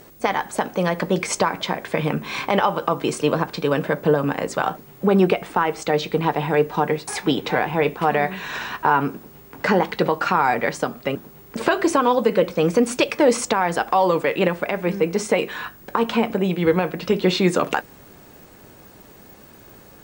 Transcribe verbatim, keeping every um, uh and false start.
set up something like a big star chart for him. And ob obviously we'll have to do one for Paloma as well. When you get five stars, you can have a Harry Potter suite or a Harry Potter um, collectible card or something. Focus on all the good things and stick those stars up all over it, you know, for everything. Just say, I can't believe you remembered to take your shoes off.